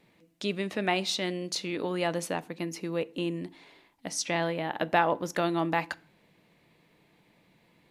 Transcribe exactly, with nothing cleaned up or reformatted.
give information to all the other South Africans who were in Australia about what was going on back